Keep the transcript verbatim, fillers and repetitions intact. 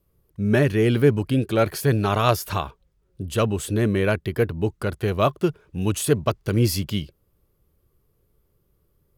میں railway booking clerk سے ناراض تھا جب اس نے میرا ٹکٹ بک کرتے وقت مجھ سے بدتمیزی کی۔